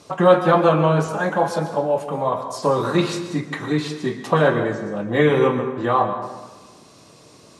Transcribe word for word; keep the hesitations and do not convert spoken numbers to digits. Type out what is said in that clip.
Ich habe gehört, die haben da ein neues Einkaufszentrum aufgemacht. Es soll richtig, richtig teuer gewesen sein. Mehrere Milliarden.